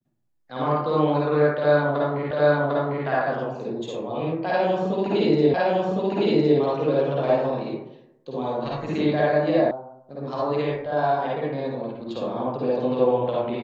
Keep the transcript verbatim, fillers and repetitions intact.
আমার তো মনে করি একটা মোটামুটি একটা মোটামুটি টাকা জমছে বুঝছো। আমি টাকা জমছে বলতে কি যে টাকা জমছে বলতে কি যে মাত্র বেতনটা পাইলাম আর কি। তোমার ভাবতেছি এই টাকা দিয়া একটা ভালো দেখে একটা আইপ্যাড নিয়ে নেবো আর কি, বুঝছো। আমার তো বেতন ধরো মোটামুটি